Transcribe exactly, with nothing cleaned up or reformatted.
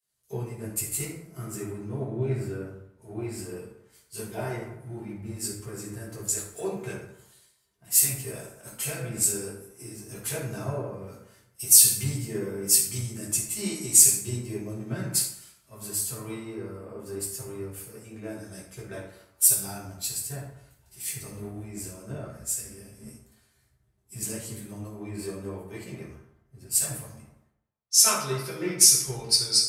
own identity, and they will know who is uh, who is uh, the guy who will be the president of their own club. I think uh, a club is a, is a club now. Uh, it's a big uh, it's a big identity. It's a big uh, monument of the story uh, of the history of England, and a club like Arsenal, Manchester. If you don't know who is the owner, I say uh, it's like if you don't know who is the owner of Buckingham. It's the same for me. Sadly for Leeds supporters,